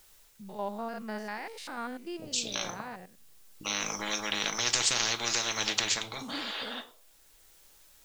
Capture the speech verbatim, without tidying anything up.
बहुत मजा आया, शांति मिली है यार। बहुत बढ़िया। मैं इधर से हाय बोल देना मेडिटेशन को।